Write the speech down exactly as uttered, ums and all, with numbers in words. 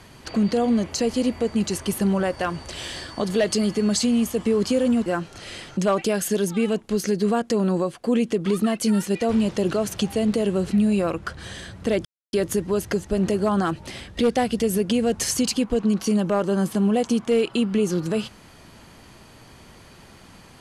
Контрол на четири пътнически самолета. Отвлечените машини са пилотирани от... Два от тях се разбиват последователно в кулите близнаци на Световния търговски център в Ню Йорк. Третият се блъска в Пентагона. При атаките загиват всички пътници на борда на самолетите и близо две хиляди.